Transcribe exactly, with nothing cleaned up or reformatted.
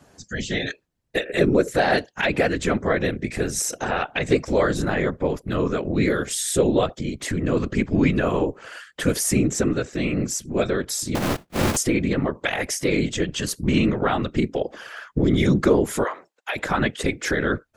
Appreciate it. And with that, I got to jump right in because uh, I think Lars and I are both know that we are so lucky to know the people we know, to have seen some of the things, whether it's, you know, stadium or backstage, and just being around the people. When you go from iconic tape trader